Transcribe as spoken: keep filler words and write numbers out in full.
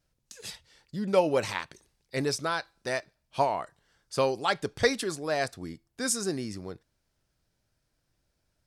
you know what happened. And it's not that hard. So like the Patriots last week, this is an easy one.